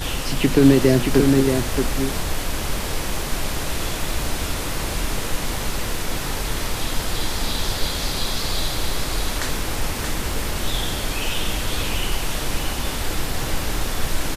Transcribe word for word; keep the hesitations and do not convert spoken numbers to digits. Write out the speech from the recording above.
Si tu peux m'aider un petit peu, m'aider un peu plus.